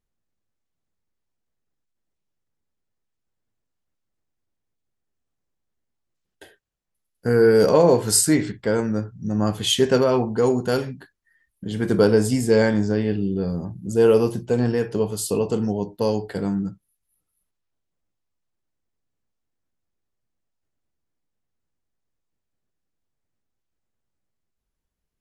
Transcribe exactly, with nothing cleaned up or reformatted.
اه آه، في الصيف الكلام ده، انما في الشتاء بقى والجو تلج مش بتبقى لذيذة يعني زي ال زي الرياضات التانية اللي هي بتبقى في الصالات المغطاة والكلام ده.